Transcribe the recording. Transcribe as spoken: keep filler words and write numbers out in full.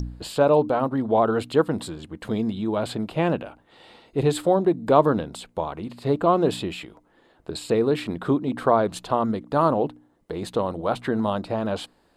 settle boundary waters differences between the U S and Canada. It has formed a governance body to take on this issue. The Salish and Kootenai Tribes' Tom McDonald, based on western Montana's